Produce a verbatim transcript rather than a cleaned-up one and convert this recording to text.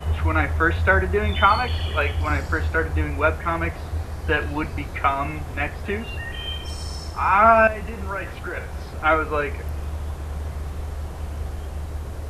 when I first started doing comics, like when I first started doing web comics that would become Nextus, I didn't write scripts. I was like,